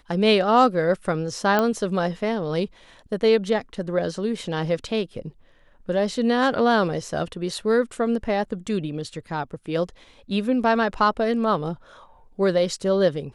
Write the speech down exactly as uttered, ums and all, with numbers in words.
I may augur from the silence of my family that they object to the resolution I have taken, but I should not allow myself to be swerved from the path of duty, Mister Copperfield, even by my papa and mamma, were they still living.